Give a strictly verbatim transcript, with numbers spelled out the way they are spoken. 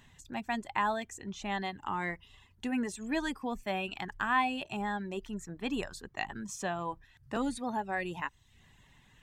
My friends Alex and Shannon are doing this really cool thing, and I am making some videos with them. So those will have already happened.